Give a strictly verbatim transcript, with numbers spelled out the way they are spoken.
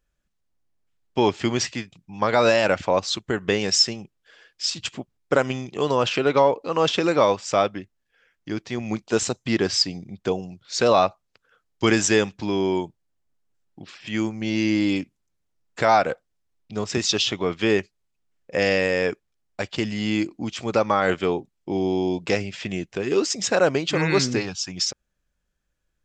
Pô, filmes que uma galera fala super bem assim, se tipo, pra mim eu não achei legal, eu não achei legal, sabe? Eu tenho muito dessa pira assim, então, sei lá. Por exemplo, o filme, cara, não sei se já chegou a ver, é aquele último da Marvel, o Guerra Infinita. Eu, sinceramente, eu não gostei Hum, assim,